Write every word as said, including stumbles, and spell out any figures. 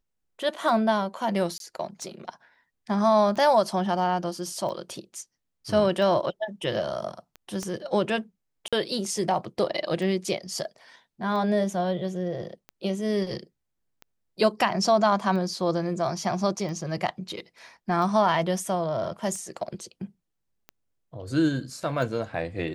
就是胖到快六十公斤吧。然后，但我从小到大都是瘦的体质，所以嗯我就我就觉得，就是我就就意识到不对，我就去健身。然后那时候就是也是有感受到他们说的那种享受健身的感觉，然后后来就瘦了快十公斤。哦，是上半身还可以